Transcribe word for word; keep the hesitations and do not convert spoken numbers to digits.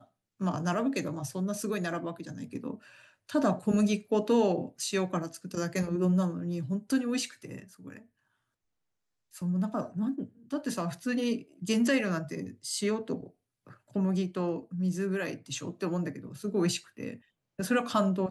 まあ、並ぶけど、ま、そんなすごい並ぶわけじゃないけど、ただ小麦粉と塩から作っただけのうどんなのに、ほんとに美味しくて、それ。そう、もうなんか、なんだってさ、普通に原材料なんて塩と小麦と水ぐらいでしょって思うんだけど、すごい美味しくて、で、それは感動